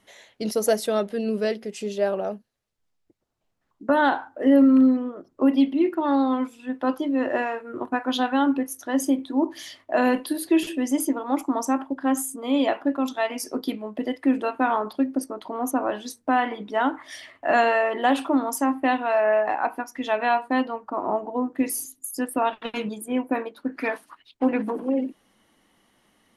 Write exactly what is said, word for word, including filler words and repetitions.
Une sensation un peu nouvelle que tu gères là. Ben, euh, au début, quand je partais, euh, enfin, quand j'avais un peu de stress et tout, euh, tout ce que je faisais, c'est vraiment, je commençais à procrastiner. Et après, quand je réalise, ok, bon, peut-être que je dois faire un truc parce qu'autrement, ça va juste pas aller bien. euh, là, je commençais à faire, euh, à faire ce que j'avais à faire. Donc, en, en gros, que ce soit révisé ou faire mes trucs euh, pour le boulot.